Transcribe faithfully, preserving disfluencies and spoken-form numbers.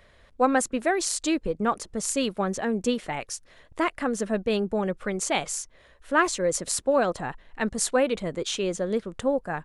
One must be very stupid not to perceive one's own defects. That comes of her being born a princess. Flatterers have spoiled her, and persuaded her that she is a little talker.